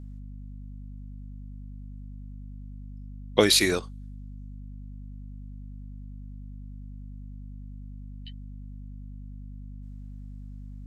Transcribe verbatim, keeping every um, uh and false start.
Coincido.